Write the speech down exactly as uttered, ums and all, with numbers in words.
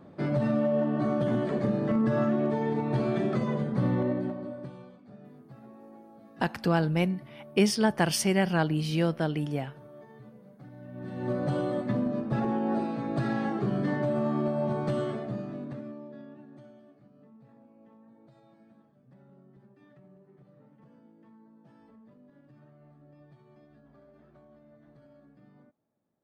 Actualment és la tercera religió de l'illa.